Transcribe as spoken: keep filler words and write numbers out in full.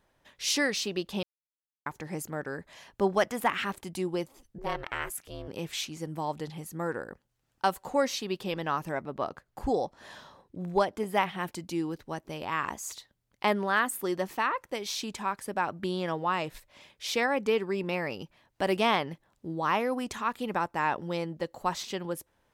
Sure, she became after his murder, but what does that have to do with them asking if she's involved in his murder? Of course she became an author of a book. Cool. What does that have to do with what they asked? And lastly, the fact that she talks about being a wife. Shara did remarry, but again, why are we talking about that when the question was